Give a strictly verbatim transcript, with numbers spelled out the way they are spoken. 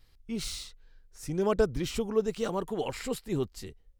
ইস, সিনেমাটার দৃশ্যগুলো দেখে আমার খুব অস্বস্তি হচ্ছে।